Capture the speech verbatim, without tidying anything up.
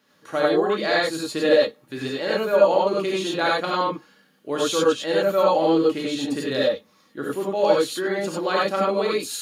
priority access today. Visit N F L on location dot com or search N F L on location today. Your football experience of a lifetime awaits.